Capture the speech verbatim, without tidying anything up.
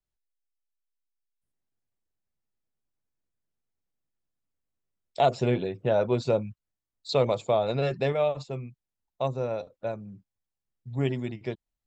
Absolutely. Yeah, it was um so much fun. And there, there are some other um really, really good